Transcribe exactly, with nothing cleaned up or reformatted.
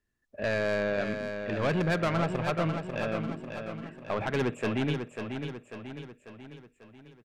آم، الهوايات اللي بحب اعملها صراحه، آم، او الحاجه اللي بتسليني